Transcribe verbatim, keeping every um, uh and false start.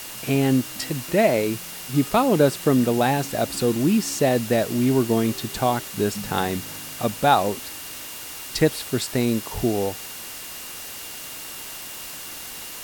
And today, if you followed us from the last episode, we said that we were going to talk this time about tips for staying cool